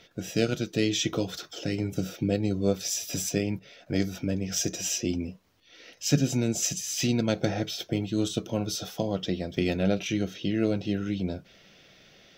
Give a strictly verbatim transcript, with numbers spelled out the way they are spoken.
The third day she got off the plane with many worthy citizen and with many citizen. Citizen and citizen might perhaps have been used upon with authority and the analogy of hero and heroine.